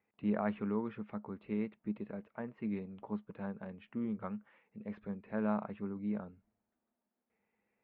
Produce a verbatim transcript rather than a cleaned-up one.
Die Archäologische Fakultät bietet als einzige in Großbritannien einen Studiengang in experimenteller Archäologie an.